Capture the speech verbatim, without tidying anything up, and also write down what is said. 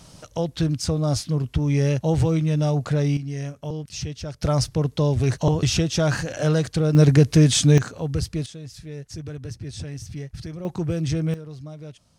o tym, co nas nurtuje, o wojnie na Ukrainie, o sieciach transportowych, o sieciach elektroenergetycznych, o bezpieczeństwie, cyberbezpieczeństwie. W tym roku będziemy rozmawiać